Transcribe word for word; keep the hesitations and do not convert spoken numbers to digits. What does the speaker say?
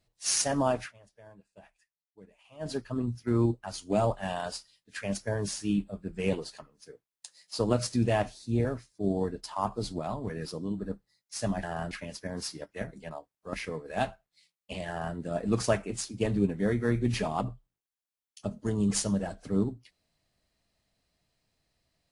semi-transparent effect, where the hands are coming through as well as the transparency of the veil is coming through. So let's do that here for the top as well, where there's a little bit of semi-transparency up there. Again, I'll brush over that. And uh, it looks like it's, again, doing a very, very good job of bringing some of that through.